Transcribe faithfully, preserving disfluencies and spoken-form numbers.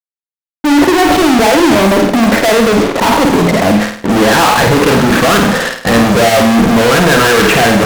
Consider writing on it incredible topic we have. Yeah, I think it'll be fun. And um, Melinda and I were chatting